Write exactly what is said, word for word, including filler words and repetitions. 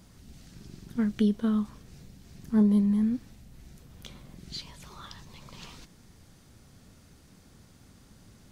or Bebo, or Min Min. She has a lot of nicknames.